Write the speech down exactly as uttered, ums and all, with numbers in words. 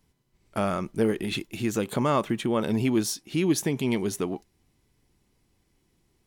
um, they were, he, he's like, come out, three, two, one. And he was, he was thinking it was the